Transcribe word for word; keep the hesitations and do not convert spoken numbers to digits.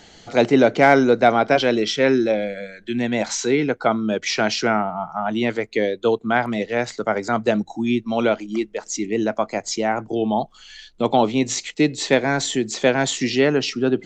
centralité locale, là, davantage à l'échelle euh, d'une M R C, là, comme puis je suis en, en lien avec euh, d'autres maires mairesses, là, par exemple d'Amqui, de Mont-Laurier, de Berthierville, La Pocatière, Bromont. Donc, on vient discuter de différents, différents sujets. Là. Je suis là depuis